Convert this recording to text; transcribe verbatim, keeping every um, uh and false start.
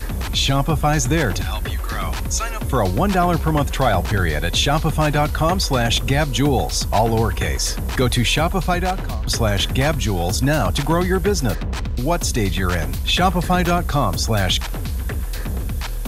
Shopify's there to help you grow. Sign up for a one dollar per month trial period at shopify.com slash gabjules, all lowercase. Go to shopify.com slash gabjules now to grow your business. What stage you're in. Shopify.com slash